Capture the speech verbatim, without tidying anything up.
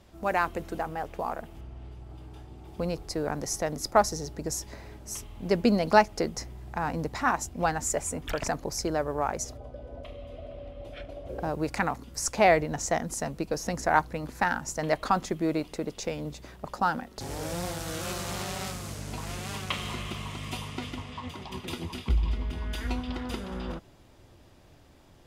What happened to that meltwater? We need to understand these processes because they've been neglected uh, in the past when assessing, for example, sea level rise. Uh, we're kind of scared in a sense and because things are happening fast and they're contributing to the change of climate.